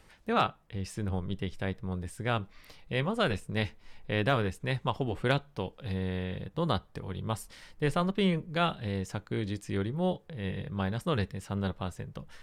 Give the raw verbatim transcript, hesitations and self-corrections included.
では、えー、指数の方見ていきたいと思うんですが、えー、まずはですね、えー、ダウですね、まあ、ほぼフラット、えー、となっております。で、エスアンドピー が、えー、昨日よりも、えー、マイナスの れいてんさんななパーセント、